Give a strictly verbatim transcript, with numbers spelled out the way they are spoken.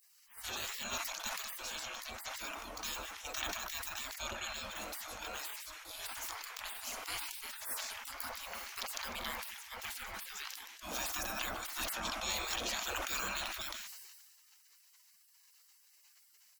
Poveste de dragoste, trudno i mężczyzn, pero nie